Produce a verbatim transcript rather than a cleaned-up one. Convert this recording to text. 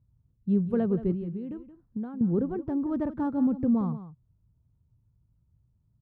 இவ்வளவு பெரிய வீடும் நான் ஒருவன் தங்குவதற்காக மட்டுமா?